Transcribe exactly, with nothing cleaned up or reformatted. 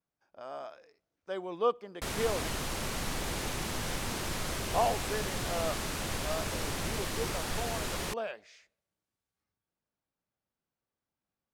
Uh, they were looking to kill him. Paul said in, uh, uh, he was given a thorn in the flesh.